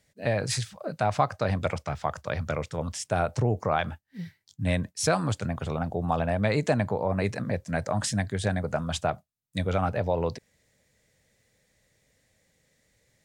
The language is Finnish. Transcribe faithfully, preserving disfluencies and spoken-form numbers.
siis tämä faktoihin perustuva, faktoihin perustuva, mutta siis tämä true crime, mm. niin se on minusta niinku sellainen kummallinen. Ja me itse niinku olen itse miettinyt, että onko siinä kyse niinku tämmöistä, niin kuin sanoit, evoluutio.